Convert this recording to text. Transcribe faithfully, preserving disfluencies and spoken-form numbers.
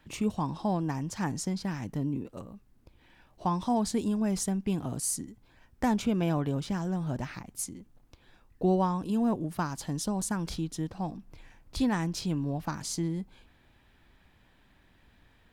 屈皇后难产生下来的女儿。皇后是因为生病而死，但却没有留下任何的孩子。国王因为无法承受丧妻之痛，竟然请魔法师